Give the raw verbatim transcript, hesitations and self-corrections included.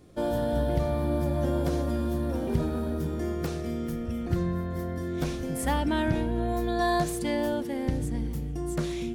Inside my room, love still visits.